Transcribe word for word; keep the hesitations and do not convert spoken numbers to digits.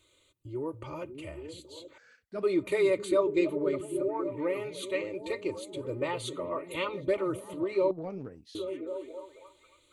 your podcasts. W K X L gave away four grandstand tickets to the NASCAR Am Better three oh one race.